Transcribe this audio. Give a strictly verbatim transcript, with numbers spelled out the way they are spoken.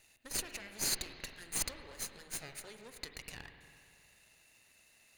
Mister Jarvis stooped and still whistling softly lifted the cat.